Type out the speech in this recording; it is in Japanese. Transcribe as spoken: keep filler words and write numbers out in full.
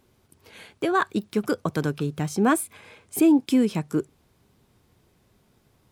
ではいっきょくお届けいたします。せんきゅうひゃく